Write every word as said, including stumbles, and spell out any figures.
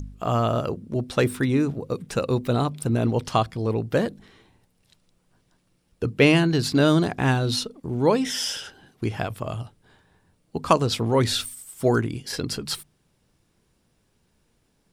uh, we'll play for you to open up, and then we'll talk a little bit. The band is known as Royce. We have, uh, we'll call this Royce forty since it's